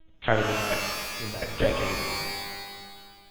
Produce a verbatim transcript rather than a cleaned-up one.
try to do that in that decade.